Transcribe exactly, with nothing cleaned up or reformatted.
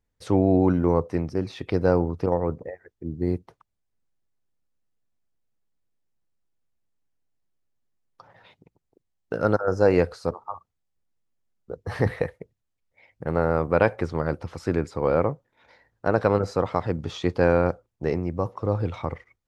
كسول وما بتنزلش كده وتقعد قاعد في البيت. انا زيك الصراحة. انا بركز مع التفاصيل الصغيرة. انا كمان الصراحة احب الشتاء لاني بكره الحر.